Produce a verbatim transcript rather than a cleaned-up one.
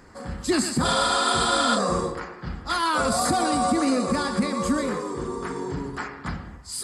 Just oh, oh, somebody give me a goddamn drink.